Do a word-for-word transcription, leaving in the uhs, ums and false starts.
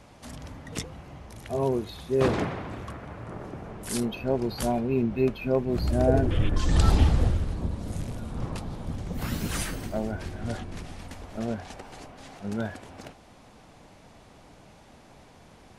Oh shit. We in trouble, son. We in big trouble, son. Alright, alright, alright, alright.